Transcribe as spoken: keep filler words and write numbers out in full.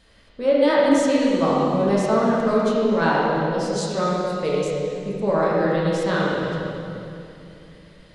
We had not been seated long when I saw an approaching arrival in Missus Strong's face before I heard any sound.